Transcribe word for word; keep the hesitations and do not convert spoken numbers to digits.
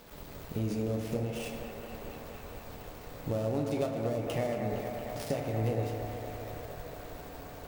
Easy, no finish. Well, once you got the red card in the second minute,